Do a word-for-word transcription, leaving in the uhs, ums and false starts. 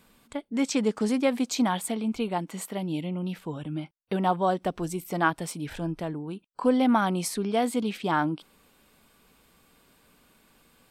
decide così di avvicinarsi all'intrigante straniero in uniforme e una volta posizionatasi di fronte a lui, con le mani sugli esili fianchi